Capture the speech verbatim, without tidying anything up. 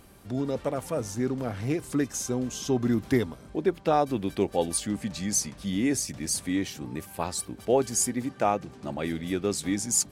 Tribuna para fazer uma reflexão sobre o tema. O deputado doutor Paulo Schiuff disse que esse desfecho nefasto pode ser evitado, na maioria das vezes,